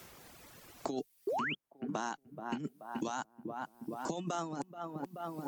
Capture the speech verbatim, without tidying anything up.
こ、ば、わ、こんばんは。